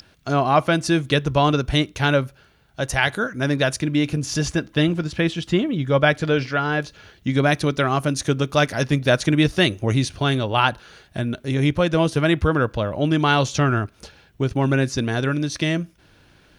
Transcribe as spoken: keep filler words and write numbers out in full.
you know, offensive, get the ball into the paint kind of attacker, and I think that's going to be a consistent thing for this Pacers team. You go back to those drives, you go back to what their offense could look like. I think that's going to be a thing where he's playing a lot, and you know, he played the most of any perimeter player. Only Miles Turner with more minutes than Mathurin in this game.